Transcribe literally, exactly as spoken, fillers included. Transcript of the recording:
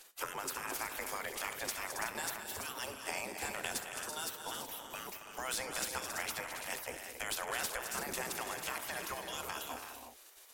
Someone's manufacturing floating infections like redness, swelling, pain, tenderness, illness, lumps, bruising, discoloration, or itching. There's a risk of unintentional injection into a blood vessel.